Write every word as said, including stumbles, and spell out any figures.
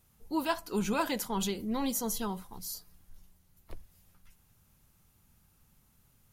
Ouverte aux joueurs étrangers non licenciés en France.